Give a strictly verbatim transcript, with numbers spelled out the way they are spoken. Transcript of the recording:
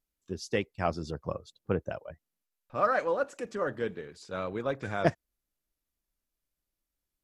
the steak houses are closed. Put it that way. All right. Well, let's get to our good news. Uh, we like to have